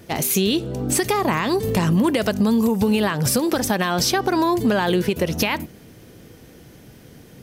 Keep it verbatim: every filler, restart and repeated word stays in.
Gak sih? Sekarang, kamu dapat menghubungi langsung personal shoppermu melalui fitur chat